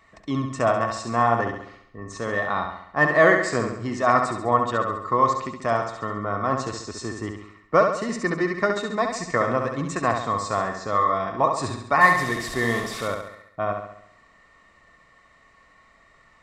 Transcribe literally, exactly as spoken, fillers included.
Internazionale in Serie A. And Eriksen, he's out of one job, of course, kicked out from uh, Manchester City, but he's going to be the coach of Mexico, another international side. So uh, lots of bags of experience for uh,